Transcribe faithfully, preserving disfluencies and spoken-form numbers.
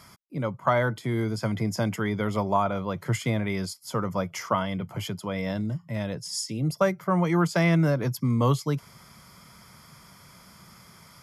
you know, prior to the seventeenth century, there's a lot of like Christianity is sort of like trying to push its way in. And it seems like from what you were saying that it's mostly